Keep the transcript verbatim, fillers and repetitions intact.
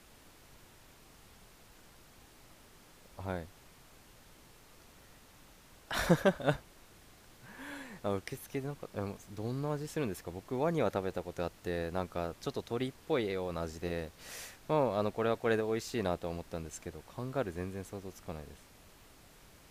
はい。あ、受付でなんか、え、もうどんな味するんですか？僕ワニは食べたことあって、なんかちょっと鳥っぽいような味で、うん、あのこれはこれで美味しいなと思ったんですけど、カンガルー全然想像つかないです。